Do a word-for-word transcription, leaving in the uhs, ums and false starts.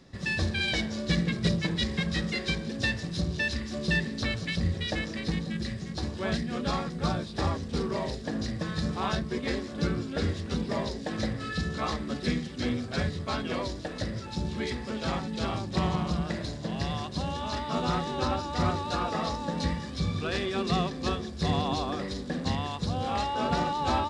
When your dark eyes start to roll, I begin to lose control. Come and teach me Espanol, sweet muchacha pie. Play your lover's part.